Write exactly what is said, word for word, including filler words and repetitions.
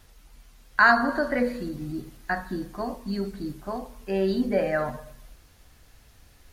Ha avuto tre figli: Akiko, Yukiko e Hideo.